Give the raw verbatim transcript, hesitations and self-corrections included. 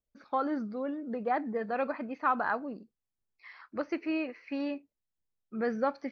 خالص دول بجد درجة واحد دي صعبة قوي. بصي في في بالظبط